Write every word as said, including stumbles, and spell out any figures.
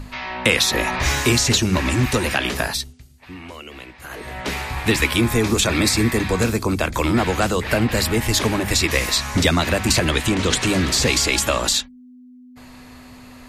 Ese, ese es un momento legalitas. Monumental. Desde quince euros al mes siente el poder de contar con un abogado tantas veces como necesites. Llama gratis al novecientos cien seiscientos sesenta y dos.